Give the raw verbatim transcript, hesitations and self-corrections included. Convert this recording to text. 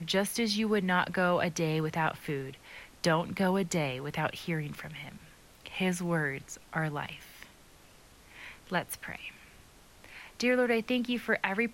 Just as you would not go a day without food, don't go a day without hearing from him. His words are life. Let's pray. Dear Lord, I thank you for every